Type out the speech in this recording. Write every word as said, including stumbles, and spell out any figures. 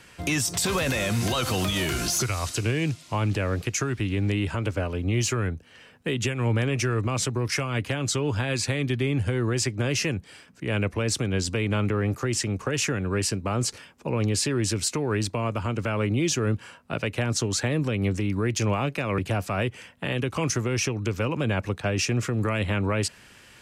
Is two N M Local News. Good afternoon, I'm Darren Katrupi in the Hunter Valley newsroom. The General Manager of Muswellbrook Shire Council has handed in her resignation. Fiona Plesman has been under increasing pressure in recent months following a series of stories by the Hunter Valley newsroom over Council's handling of the Regional Art Gallery Cafe and a controversial development application from Greyhound Race.